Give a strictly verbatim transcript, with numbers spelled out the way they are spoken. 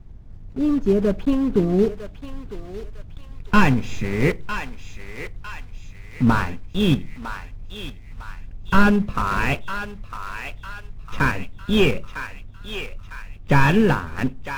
音节的拼读，按时，按时，按时，满意，满意，满意，安排，安排，安排，产业，产业，展览，展